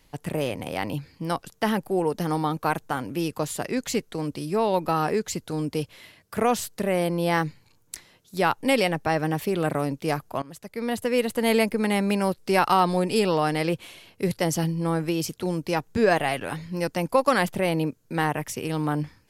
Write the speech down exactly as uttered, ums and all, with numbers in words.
treenejäni. No tähän kuuluu tähän omaan karttaan viikossa yksi tunti joogaa, yksi tunti cross-treeniä ja neljänä päivänä fillarointia kolmekymmentäviisi neljäkymmentä minuuttia aamuin illoin, eli yhteensä noin viisi tuntia pyöräilyä. Joten kokonaistreeni määräksi ilman